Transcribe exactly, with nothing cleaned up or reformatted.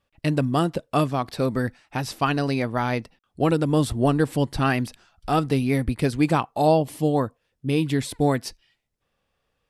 and the month of October has finally arrived. One of the most wonderful times of the year because we got all four major sports